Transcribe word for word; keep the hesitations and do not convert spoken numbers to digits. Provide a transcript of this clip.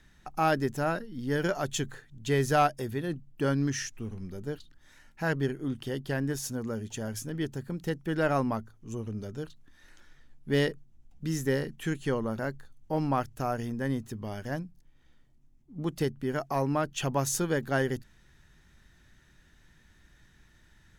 adeta yarı açık ceza evine dönmüş durumdadır. Her bir ülke kendi sınırları içerisinde bir takım tedbirler almak zorundadır. Ve biz de Türkiye olarak on Mart tarihinden itibaren bu tedbiri alma çabası ve gayret